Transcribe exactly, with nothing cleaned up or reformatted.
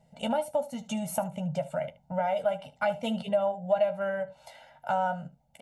am I supposed to do something different, right? Like, I think, you know, whatever, um,